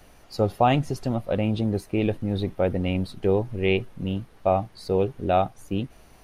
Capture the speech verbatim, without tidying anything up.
Solfaing system of arranging the scale of music by the names do, re, mi, fa, sol, la, si.